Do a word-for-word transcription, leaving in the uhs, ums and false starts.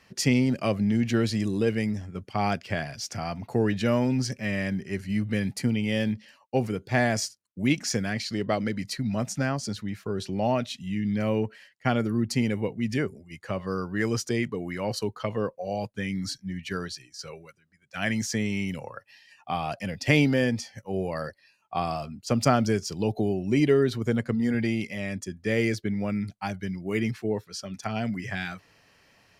of New Jersey Living, the podcast. I'm Corey Jones, and if you've been tuning in over the past weeks and actually about maybe two months now since we first launched, you know kind of the routine of what we do. We cover real estate, but we also cover all things New Jersey. So whether it be the dining scene or uh, entertainment or Um, sometimes it's local leaders within a community, and today has been one I've been waiting for for some time. We have